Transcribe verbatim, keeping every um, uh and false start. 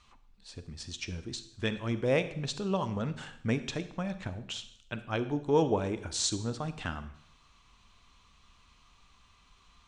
said Missus Jervis. "Then I beg Mister Longman may take my accounts, and I will go away as soon as I can."